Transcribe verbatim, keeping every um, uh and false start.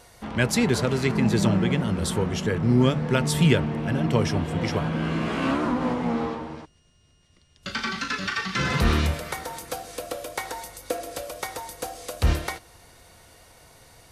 Mercedes hatte sich den Saisonbeginn anders vorgestellt. Nur Platz vier, eine Enttäuschung für die Schwaben.